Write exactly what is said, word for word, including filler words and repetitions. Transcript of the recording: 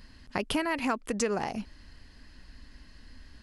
I cannot help the delay.